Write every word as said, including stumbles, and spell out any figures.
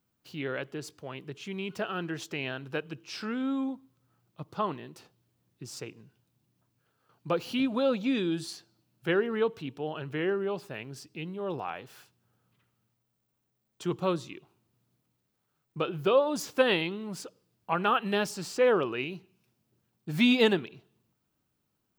here at this point that you need to understand that the true opponent is Satan. But he will use very real people and very real things in your life to oppose you. But those things are not necessarily the enemy.